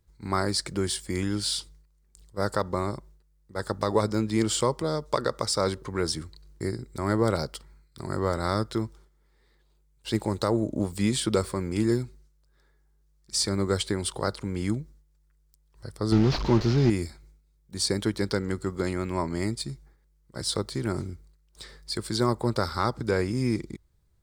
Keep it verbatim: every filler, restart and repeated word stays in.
mais que dois filhos, vai acabar, vai acabar guardando dinheiro só para pagar passagem para o Brasil. E não é barato, não é barato. Sem contar o, o visto da família. Esse ano eu gastei uns quatro mil. Vai fazendo as contas aí. De cento e oitenta mil que eu ganho anualmente, vai só tirando. Se eu fizer uma conta rápida aí,